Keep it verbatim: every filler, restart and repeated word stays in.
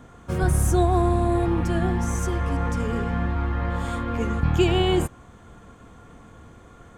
Façon de se quitter, quelques